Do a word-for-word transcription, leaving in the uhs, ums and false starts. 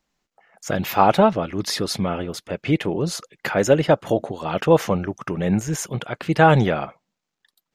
Sein Vater war Lucius Marius Perpetuus, kaiserlicher Prokurator von Lugdunensis und Aquitania.